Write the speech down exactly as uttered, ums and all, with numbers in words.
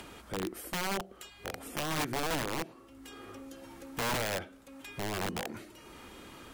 a four or five L or a, or a bomb.